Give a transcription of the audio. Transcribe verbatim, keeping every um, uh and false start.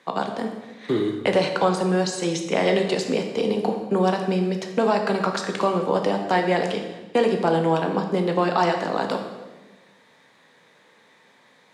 varten. Mm. Että ehkä on se myös siistiä. Ja nyt jos miettii niin kuin nuoret mimmit, no vaikka ne kaksikymmentäkolmevuotiaat tai vieläkin, vieläkin paljon nuoremmat, niin ne voi ajatella, että